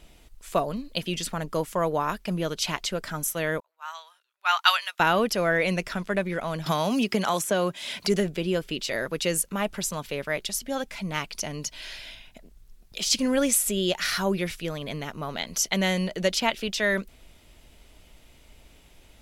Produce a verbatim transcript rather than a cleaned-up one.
phone if you just want to go for a walk and be able to chat to a counselor while while out and about or in the comfort of your own home. You can also do the video feature, which is my personal favorite, just to be able to connect, and she can really see how you're feeling in that moment. And then the chat feature,